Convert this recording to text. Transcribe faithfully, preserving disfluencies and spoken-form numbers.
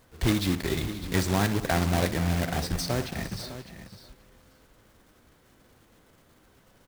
P G B is lined with aromatic amino acid side chains.